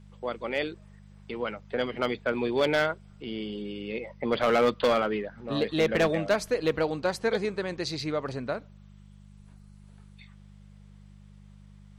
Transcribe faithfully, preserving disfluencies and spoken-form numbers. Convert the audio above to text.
jugar con él. Y bueno, tenemos una amistad muy buena y hemos hablado toda la vida, ¿no? ¿Le, le preguntaste le preguntaste recientemente si se iba a presentar?